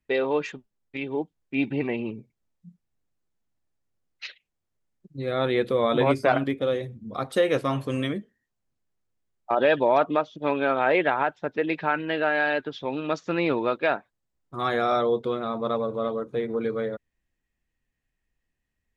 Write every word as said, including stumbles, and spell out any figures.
बेहोश भी हूँ, पी भी नहीं। यार ये तो अलग ही बहुत प्यारा। सॉन्ग दिख रहा है। अच्छा है क्या सॉन्ग सुनने में? अरे बहुत मस्त सॉन्ग है भाई, राहत फतेह अली खान ने गाया है तो सॉन्ग मस्त नहीं होगा क्या। हाँ यार वो तो है, हाँ बराबर बराबर सही बोले भाई।